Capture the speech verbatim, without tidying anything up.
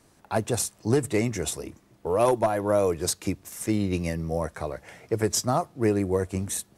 I just live dangerously, row by row, just keep feeding in more color. If it's not really working,